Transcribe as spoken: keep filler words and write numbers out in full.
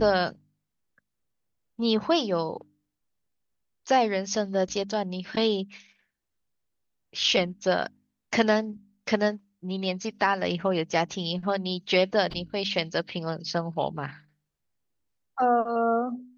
的你会有在人生的阶段，你会选择，可能可能你年纪大了以后有家庭以后，你觉得你会选择平稳生活吗？呃，